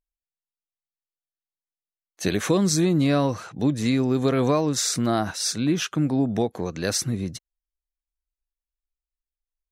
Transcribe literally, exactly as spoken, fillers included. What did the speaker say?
Телефон звенел, будил и вырывал из сна, слишком глубокого для сновидений.